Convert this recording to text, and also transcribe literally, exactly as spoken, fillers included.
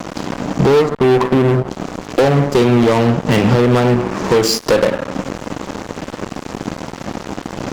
Both Roh Hoon, Ong Keng Yong and Herman Hostetter.